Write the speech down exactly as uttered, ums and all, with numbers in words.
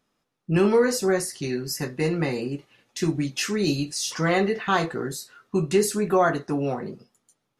Numerous rescues have been made to retrieve stranded hikers who disregarded the warning.